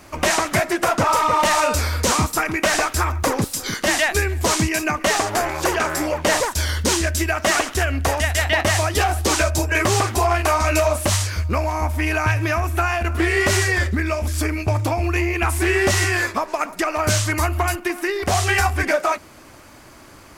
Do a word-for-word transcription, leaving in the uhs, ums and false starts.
Can't get it at all. Last time me dead a cactus. Slim for me in a cup. She a focus. Me a kid a try tempo. But yes to the put the road boy now lost. Now I feel like me outside the beat. Me love swim but only in a sea. A bad girl or every man fantasy. But me have to get a